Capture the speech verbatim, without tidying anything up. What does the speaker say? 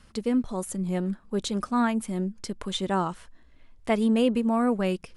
impulse in him which inclines him to push it off, that he may be more awake